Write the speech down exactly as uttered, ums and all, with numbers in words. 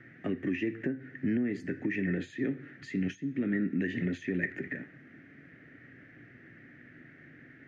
El projecte no és de cogeneració, sinó simplement de generació elèctrica.